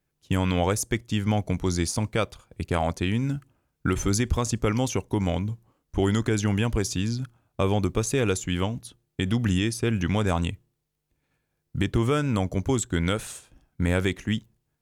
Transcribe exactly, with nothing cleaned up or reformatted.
qui en ont respectivement composé cent quatre et quarante et un, le faisaient principalement sur commande, pour une occasion bien précise, avant de passer à la suivante et d'oublier celle du mois dernier. Beethoven n'en compose que neuf, mais avec lui,